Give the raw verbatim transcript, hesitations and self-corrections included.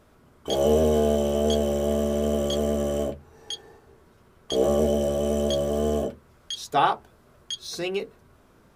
Stop, sing it,